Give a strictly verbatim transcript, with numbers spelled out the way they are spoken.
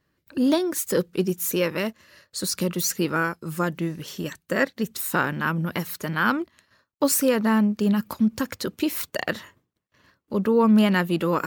Längst upp i ditt C V så ska du skriva vad du heter, ditt förnamn och efternamn och sedan dina kontaktuppgifter. Och då menar vi då